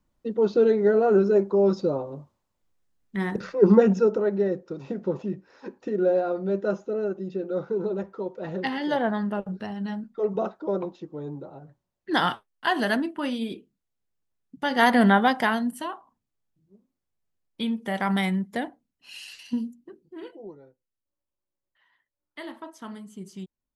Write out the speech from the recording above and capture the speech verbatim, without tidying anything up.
Ti posso regalare, sai cosa? Eh, Un mezzo traghetto, tipo ti, ti le- a metà strada dice no, non è e allora coperto. non va bene. Col balcone ci puoi andare. No, allora mi puoi pagare una vacanza interamente Pure. e la facciamo in Sicilia.